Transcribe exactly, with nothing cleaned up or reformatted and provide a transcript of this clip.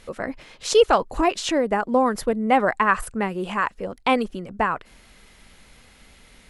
over. She felt quite sure that Lawrence would never ask Maggie Hatfield anything about it.